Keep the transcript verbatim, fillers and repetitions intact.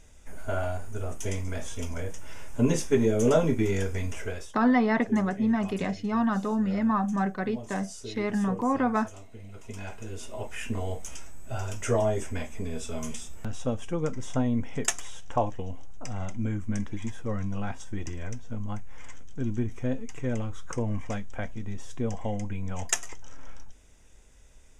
uh, that I've been messing with. And this video will only be of interest. Talle järgnevad nimekirjas Yana Toomi ema Margarita Chernogorova. As optional uh, drive mechanisms. Uh, so I've still got the same hips toddle uh, movement as you saw in the last video. So my little bit of Kellogg's cornflake packet is still holding off.